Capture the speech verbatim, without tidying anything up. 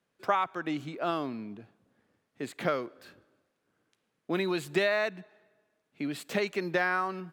property he owned, his coat. When he was dead, he was taken down